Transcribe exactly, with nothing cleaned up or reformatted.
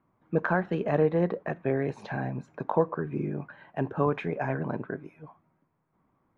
McCarthy edited, at various times, the Cork Review and Poetry Ireland Review.